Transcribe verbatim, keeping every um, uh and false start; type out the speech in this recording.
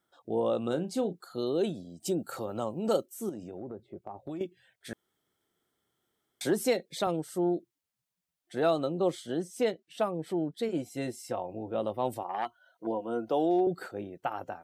我们就可以尽可能的自由的去发挥，只实现上述，只要能够实现上述这些小目标的方法，我们都可以大胆